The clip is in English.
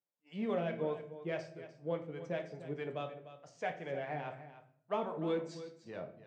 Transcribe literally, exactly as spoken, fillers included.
You and I both guessed that one for the Texans within about a second and a half. Robert Woods. Yeah.